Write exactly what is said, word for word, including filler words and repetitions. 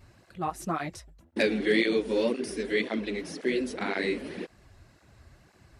last night? I'm very overwhelmed. It's a very humbling experience. I